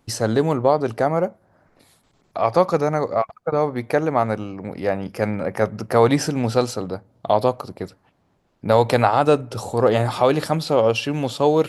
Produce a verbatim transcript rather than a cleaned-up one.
يسلموا لبعض الكاميرا. اعتقد انا اعتقد هو بيتكلم عن ال... يعني كان كانت كواليس المسلسل ده، اعتقد كده ان هو كان عدد خرا يعني حوالي خمسة وعشرين مصور